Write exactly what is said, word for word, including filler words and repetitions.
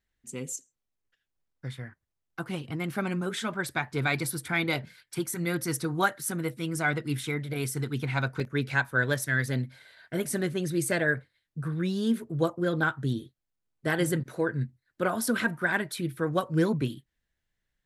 For sure. Okay. And then from an emotional perspective, I just was trying to take some notes as to what some of the things are that we've shared today so that we can have a quick recap for our listeners. And I think some of the things we said are grieve what will not be. That is important, but also have gratitude for what will be.